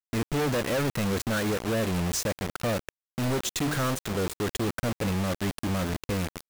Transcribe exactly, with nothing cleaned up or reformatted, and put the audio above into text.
It appeared that everything was not yet ready in the second cart, in which two constables were to accompany Manrique Manriquez.